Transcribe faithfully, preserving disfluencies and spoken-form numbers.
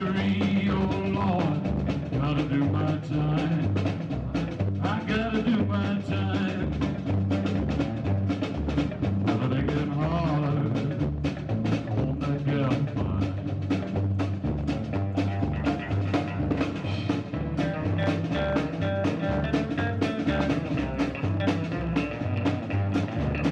Oh Lord, gotta do my time. I gotta do my time. But they get hard on that gal of mine.